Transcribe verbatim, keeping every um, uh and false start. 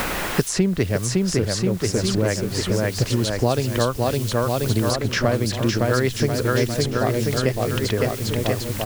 It seemed to him, it seemed to him, seemed to him, that he was plotting dark, plotting dark, when he was contriving to do the very things, very things, very things, very things,